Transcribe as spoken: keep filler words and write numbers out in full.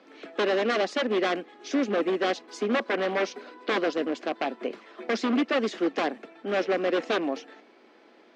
Pero de nada servirán sus medidas si no ponemos todos de nuestra parte. Os invito a disfrutar, nos lo merecemos.